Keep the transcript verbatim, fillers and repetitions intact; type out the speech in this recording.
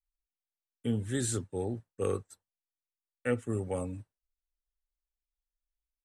invisible, but everyone